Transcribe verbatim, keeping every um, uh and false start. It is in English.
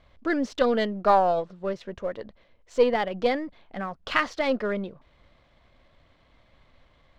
"Brimstone and gall," the voice retorted. "Say that again, and I'll cast anchor in you."